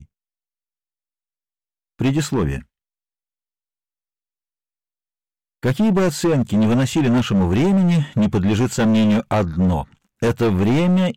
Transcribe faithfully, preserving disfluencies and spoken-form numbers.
Предисловие. Какие бы оценки ни выносили нашему времени, не подлежит сомнению одно — это время